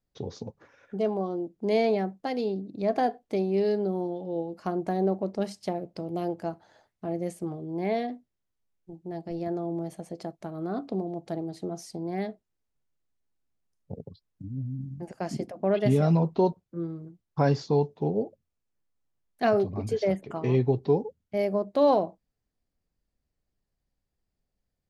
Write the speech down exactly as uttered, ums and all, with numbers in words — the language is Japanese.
そうそう。でもね、やっぱり嫌だっていうのを反対のことしちゃうと、なんか、あれですもんね。なんか嫌な思いさせちゃったらなとも思ったりもしますしね。そうですね。難しいところですよ。ピアノとうん。体操と、あ、あとう何うちでしたっけ？ですか？英語と、英語と、